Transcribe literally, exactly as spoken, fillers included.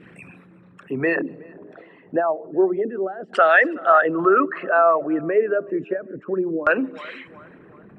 Amen. Now, where we ended last time, uh, in Luke, uh, we had made it up through chapter twenty-one.